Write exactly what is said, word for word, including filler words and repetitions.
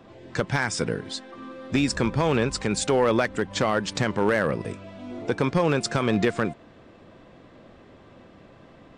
Capacitors. These components can store electric charge temporarily. The components come in different